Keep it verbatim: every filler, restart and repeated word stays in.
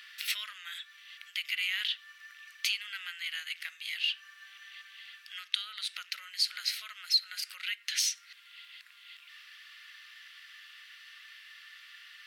forma de crear tiene una manera de cambiar. No todos los patrones o las formas son las correctas.